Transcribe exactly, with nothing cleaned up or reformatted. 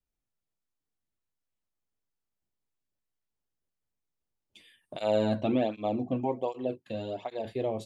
آه، تمام. ممكن برضه اقول لك آه، حاجه اخيره